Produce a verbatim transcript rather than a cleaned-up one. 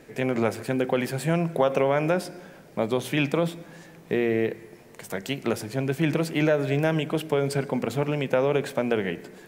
Tienes la sección de ecualización, cuatro bandas, más dos filtros, eh, que está aquí, la sección de filtros, y las dinámicos pueden ser compresor, limitador, expander gate.